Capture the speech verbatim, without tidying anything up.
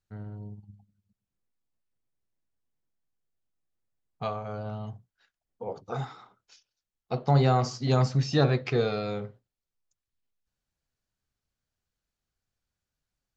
Mmh, euh, oh, attends, il y a un, il y a un souci avec. euh,